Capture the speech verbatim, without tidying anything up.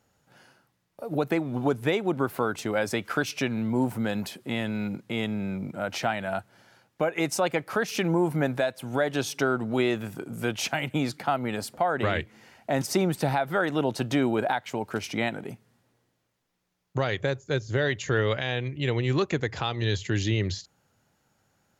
what they what they would refer to as a Christian movement in in uh, China, but it's like a Christian movement that's registered with the Chinese Communist Party, right, and seems to have very little to do with actual Christianity. Right, that's that's very true. And you know, when you look at the communist regimes,